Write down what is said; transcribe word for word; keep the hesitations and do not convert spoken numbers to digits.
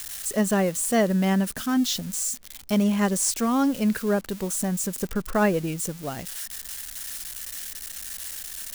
as I have said, a man of conscience, and he had a strong, incorruptible sense of the proprieties of life.